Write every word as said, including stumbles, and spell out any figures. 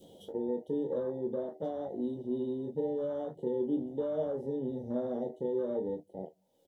أي بقائه ذاك باللازم هاك يركع